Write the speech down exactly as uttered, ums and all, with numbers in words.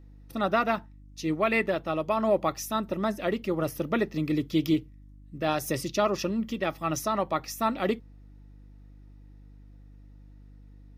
پوښتنه دا ده چې ولې د طالبانو او پاکستان ترمنځ اړیکې ورځ تر بلې ترنګلې کېږي. د سیاسي چارو شنونکي د افغانستان او پاکستان اړیکې